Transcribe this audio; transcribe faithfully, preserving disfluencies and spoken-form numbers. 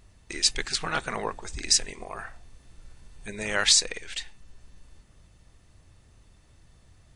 these because we're not going to work with these anymore. And they are saved.